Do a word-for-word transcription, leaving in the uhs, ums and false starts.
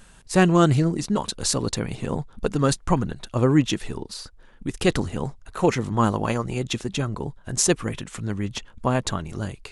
San Juan Hill is not a solitary hill, but the most prominent of a ridge of hills, with Kettle Hill a quarter of a mile away on the edge of the jungle and separated from the ridge by a tiny lake.